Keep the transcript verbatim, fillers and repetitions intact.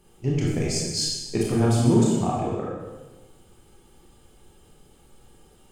Interfaces. It's perhaps most popular